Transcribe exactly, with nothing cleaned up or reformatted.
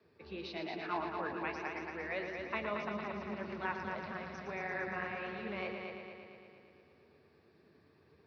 Vacation and how important my second career is. I know sometimes there be last minute times where my unit